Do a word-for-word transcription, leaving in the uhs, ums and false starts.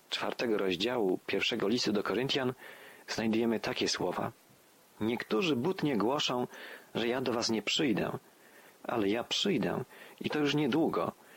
czwartego rozdziału pierwszego listu do Koryntian znajdujemy takie słowa: niektórzy butnie głoszą, że ja do was nie przyjdę, ale ja przyjdę i to już niedługo